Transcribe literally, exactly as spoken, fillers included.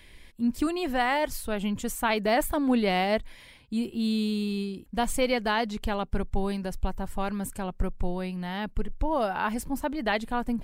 Em que universo a gente sai dessa mulher e, e da seriedade que ela propõe, das plataformas que ela propõe, né? Por, pô, a responsabilidade que ela tem.